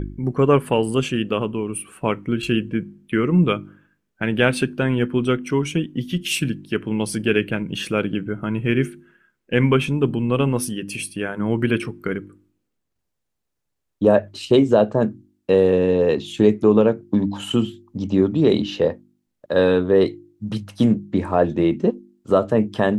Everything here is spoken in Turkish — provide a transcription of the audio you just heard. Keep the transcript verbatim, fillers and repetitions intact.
Bu kadar fazla şey, daha doğrusu farklı şey di- diyorum da hani gerçekten yapılacak çoğu şey iki kişilik yapılması gereken işler gibi. Hani herif en başında bunlara nasıl yetişti yani, o bile çok garip. Ya şey zaten eee, sürekli olarak uykusuz gidiyordu ya işe. Eee, ve bitkin bir haldeydi. Zaten kendi